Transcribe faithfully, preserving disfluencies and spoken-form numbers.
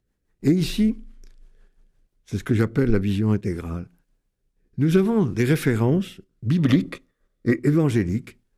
Et ici, c'est ce que j'appelle la vision intégrale. Nous avons des références bibliques et évangéliques